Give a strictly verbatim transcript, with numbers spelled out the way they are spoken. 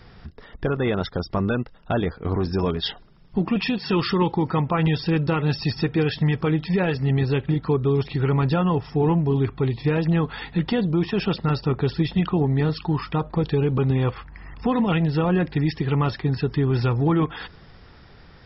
Передає наш кореспондент Олег Грузділович. Уключиться ў шырокую кампанію салідарнасці з цяперашнімі палітвязнямі заклікаў беларускіх грамадзянаў форум былых палітвязняў, які адбыўся шаснаццатага кастрычніка ў Менску ў штаб-кватэры бэ эн эф. Форум арганізавалі актывісты грамадскай ініцыятывы «За волю»,